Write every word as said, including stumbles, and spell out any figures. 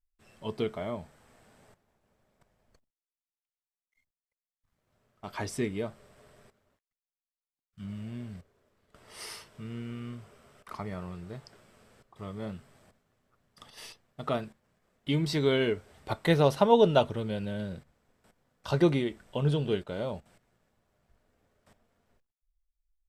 어떨까요? 아, 갈색이요? 음, 음, 감이 안 오는데? 그러면 약간 이 음식을 밖에서 사 먹은다 그러면은 가격이 어느 정도일까요?